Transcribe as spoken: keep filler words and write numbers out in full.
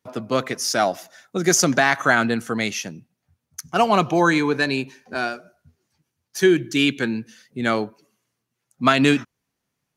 the book itself. Let's get some background information. I don't want to bore you with any uh, too deep and, you know, minute